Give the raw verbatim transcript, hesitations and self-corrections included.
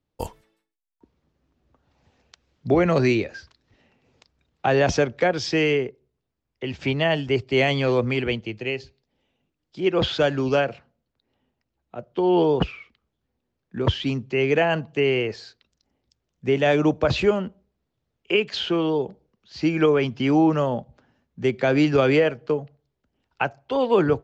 Buenos días. Al acercarse el final de este año dos mil veintitrés, quiero saludar a todos los integrantes de la agrupación Éxodo Siglo veintiuno de Cabildo Abierto, a todos los